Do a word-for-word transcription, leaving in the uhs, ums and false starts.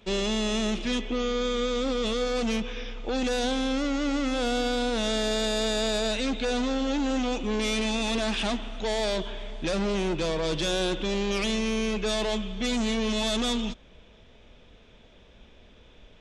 ينفقون أولئك هم المؤمنون حقا لهم درجات عند ربهم ومغفرة